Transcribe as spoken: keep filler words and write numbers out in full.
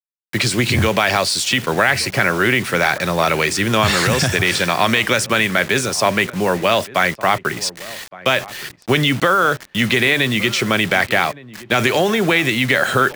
because we can yeah. go buy houses cheaper. We're actually kind of rooting for that in a lot of ways. Even though I'm a real estate agent, I'll make less money in my business. I'll make more wealth buying properties. But when you BRRRR, you get in and you get your money back out. Now, the only way that you get hurt